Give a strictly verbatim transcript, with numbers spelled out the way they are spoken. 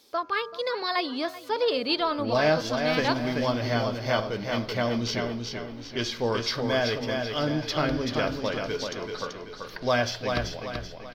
तपाईं किन मलाई यसरी हेरिरहनु भएको छ? The last thing we want to have happen in Kalamazoo is for a traumatic and untimely death like this to occur. Last thing.